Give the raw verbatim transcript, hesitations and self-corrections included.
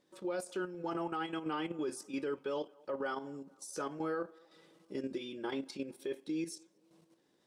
Northwestern one oh nine oh nine was either built around somewhere in the nineteen fifties